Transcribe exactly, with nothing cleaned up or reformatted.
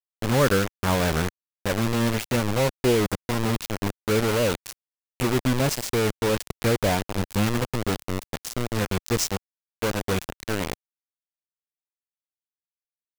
In order, however, that we may understand the whole theory of the formation of greater lakes, it would be necessary for us to go back and examine the conditions that seem to have existed before the glacial period.